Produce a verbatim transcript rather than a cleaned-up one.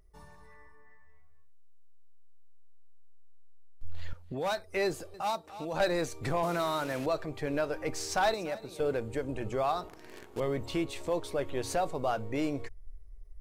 What is up? What is going on? And welcome to another exciting episode of Driven to Draw, where we teach folks like yourself about being